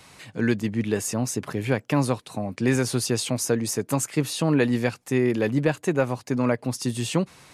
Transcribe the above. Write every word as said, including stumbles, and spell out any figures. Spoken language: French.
Le début de la séance est prévu à quinze heures trente. Les associations saluent cette inscription de la liberté, la liberté d'avorter dans la Constitution.